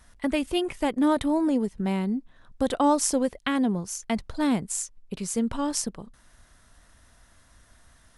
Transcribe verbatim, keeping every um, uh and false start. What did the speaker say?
And they think that not only with men, but also with animals and plants, it is impossible.